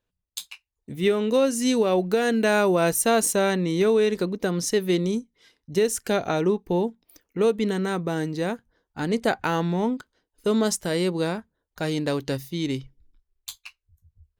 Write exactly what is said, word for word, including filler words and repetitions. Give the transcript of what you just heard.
Viongozi wa Uganda wa sasa ni Yoweri Kaguta Museveni, Jessica Alupo, Robinah Nabanja, Anita Among, Thomas Tayebwa, Kahinda Utafire.